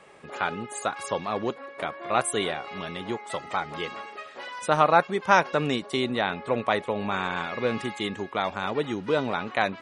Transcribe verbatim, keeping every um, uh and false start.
ขันสะสมอาวุธกับรัสเซียเหมือนในยุคสงครามเย็นสหรัฐวิพากษ์ตำหนิจีนอย่างตรงไปตรงมาเรื่องที่จีนถูกกล่าวหาว่าอยู่เบื้องหลังการ